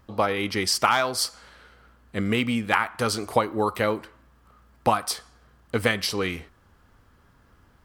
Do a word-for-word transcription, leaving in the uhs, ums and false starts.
by A J Styles, and maybe that doesn't quite work out, but eventually